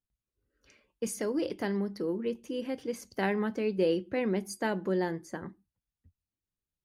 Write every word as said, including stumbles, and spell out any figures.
Is-sewwieq tal-mutur ittieħed l-Isptar Mater Dei permezz ta' ambulanza.